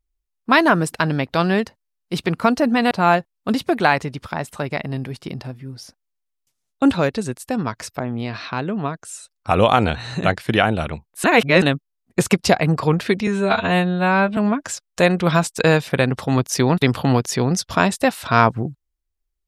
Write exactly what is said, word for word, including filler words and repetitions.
Mein Name ist Anne McDonald, ich bin Content Manager und ich begleite die PreisträgerInnen durch die Interviews. Und heute sitzt der Max bei mir. Hallo Max. Hallo Anne, danke für die Einladung. Sehr gerne. Es gibt ja einen Grund für diese Einladung, Max, denn du hast äh, für deine Promotion den Promotionspreis der FABU